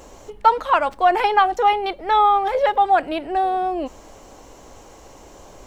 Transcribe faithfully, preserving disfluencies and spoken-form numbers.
ต้องขอรบกวนให้น้องช่วยนิดนึงให้ช่วยโปรโมทนิดนึง